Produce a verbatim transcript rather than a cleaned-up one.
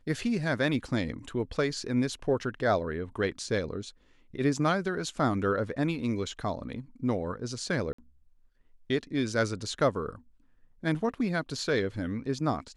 If he have any claim to a place in this portrait gallery of great sailors, it is neither as founder of any English colony, nor as a sailor. It is as a discoverer, and what we have to say of him is not